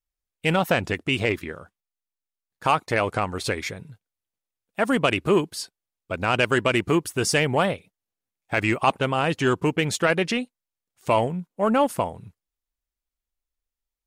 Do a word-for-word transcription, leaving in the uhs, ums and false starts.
Inauthentic behavior. Cocktail conversation. Everybody poops, but not everybody poops the same way. Have you optimized your pooping strategy? Phone or no phone?